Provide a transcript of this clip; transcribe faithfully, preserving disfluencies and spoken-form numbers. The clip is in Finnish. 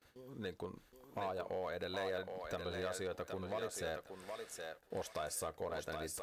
niin kuin A ja O edelleen ja tämmöisiä asioita, kun valitsee ostaessaan koneita, niin